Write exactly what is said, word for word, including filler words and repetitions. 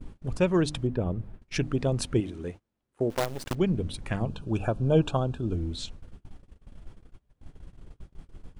Whatever is to be done should be done speedily, for by Mister Wyndham's account we have no time to lose.